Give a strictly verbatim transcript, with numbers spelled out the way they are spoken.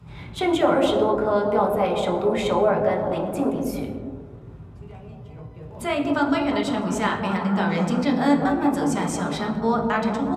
甚至有二十多颗掉在首都首尔跟邻近地区。 在地方官员的搀扶下，北韩领导人金正恩慢慢走下小山坡，搭着冲锋